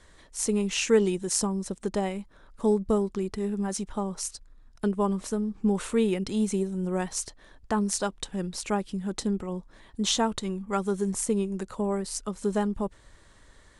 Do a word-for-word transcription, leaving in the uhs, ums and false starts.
singing shrilly the songs of the day, called boldly to him as he passed, and one of them, more free and easy than the rest, danced up to him, striking her timbrel, and shouting rather than singing the chorus of the then pop.